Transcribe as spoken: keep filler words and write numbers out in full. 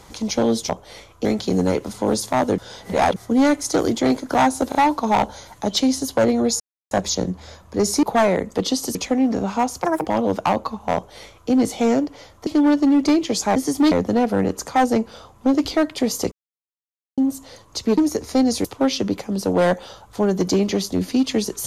control his drinking the night before his father died, when he accidentally drank a glass of alcohol at Chase's wedding reception. But as he inquired, but just as returning to the hospital with a bottle of alcohol in his hand, thinking one of the new dangerous highs is more than ever, and it's causing one of the characteristics to be that Finn, as Portia becomes aware of one of the dangerous new features it